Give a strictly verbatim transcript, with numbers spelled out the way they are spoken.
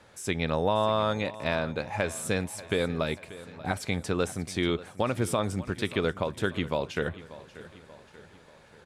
singing along, and has since been like asking to listen to one of his songs in particular called Turkey Vulture.